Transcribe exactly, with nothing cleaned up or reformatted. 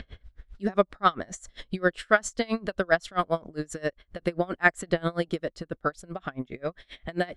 You have a promise. You are trusting that the restaurant won't lose it, that they won't accidentally give it to the person behind you, and that